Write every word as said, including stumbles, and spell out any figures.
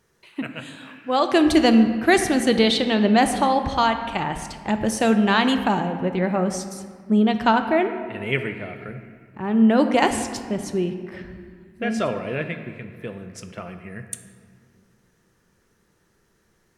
Welcome to the Christmas edition of the Mess Hall Podcast, episode ninety-five, with your hosts, Lena Cochran. And Avery Cochran. And no guest this week. That's all right. I think we can fill in some time here.